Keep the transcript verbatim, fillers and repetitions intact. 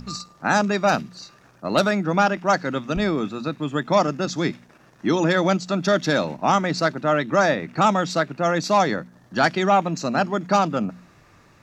And events. A living dramatic record of the news as it was recorded this week. You'll hear Winston Churchill, Army Secretary Gray, Commerce Secretary Sawyer, Jackie Robinson, Edward Condon,